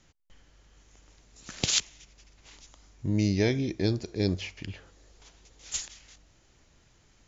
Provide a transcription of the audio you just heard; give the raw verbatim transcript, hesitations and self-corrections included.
мияги энд эндшпиль